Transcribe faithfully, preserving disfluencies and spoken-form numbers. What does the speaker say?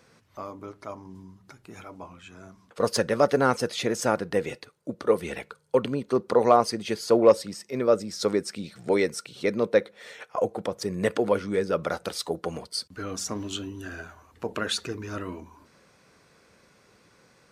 A byl tam taky Hrabal, že? V roce devatenáct set šedesát devět u prověrek odmítl prohlásit, že souhlasí s invazí sovětských vojenských jednotek a okupaci nepovažuje za bratrskou pomoc. Byl samozřejmě po Pražském jaru